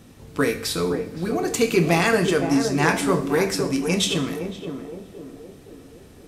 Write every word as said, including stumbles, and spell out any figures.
break. So we want to take advantage of these natural breaks of the instrument.